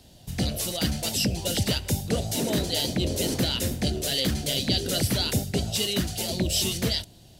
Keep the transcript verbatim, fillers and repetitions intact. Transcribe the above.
Танцевать под шум дождя, грохни молния, не пизда. Это летняя гроза, вечеринки лучше нет.